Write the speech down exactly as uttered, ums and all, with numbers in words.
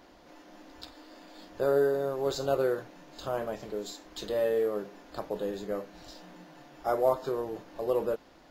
There was another time, I think it was today or a couple days ago, I walked through a little bit